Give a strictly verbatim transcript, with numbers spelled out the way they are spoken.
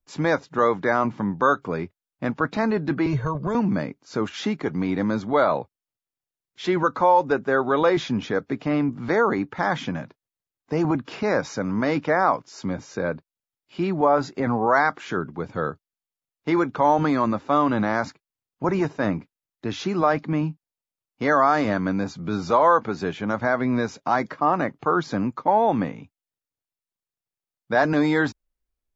Smith drove down from Berkeley and pretended to be her roommate so she could meet him as well. She recalled that their relationship became very passionate. They would kiss and make out, Smith said. He was enraptured with her. He would call me on the phone and ask, "What do you think? Does she like me?" Here I am in this bizarre position of having this iconic person call me. That New Year's